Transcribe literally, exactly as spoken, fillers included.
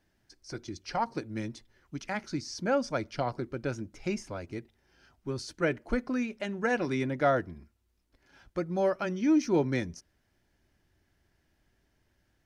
such as chocolate mint, which actually smells like chocolate but doesn't taste like it, will spread quickly and readily in a garden. But more unusual mints,